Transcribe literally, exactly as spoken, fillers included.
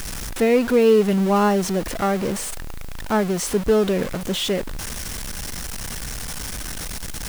Very grave and wise looked Argus, Argus the builder of the ship.